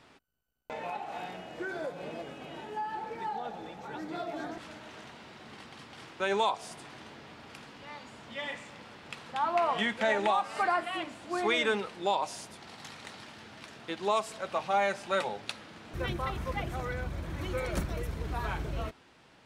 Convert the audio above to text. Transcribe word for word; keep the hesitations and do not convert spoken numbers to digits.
They lost. Yes. Yes. U K lost. Sweden lost. It lost at the highest level.